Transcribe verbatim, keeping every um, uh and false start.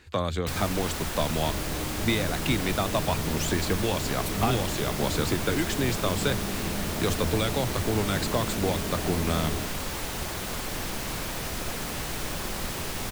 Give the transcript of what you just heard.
asioista hän muistuttaa mua vieläkin, mitä on tapahtunut siis jo vuosia, vuosia, vuosia sitten. Yksi niistä on se, josta tulee kohta kuluneeksi kaksi vuotta, kun